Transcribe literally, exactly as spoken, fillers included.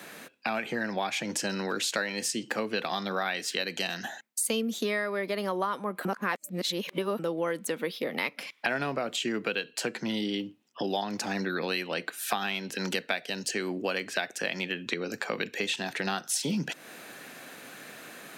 out here in Washington, we're starting to see COVID on the rise yet again. Same here. We're getting a lot more in the wards over here, Nick. I don't know about you, but it took me a long time to really like find and get back into what exactly I needed to do with a COVID patient after not seeing patients.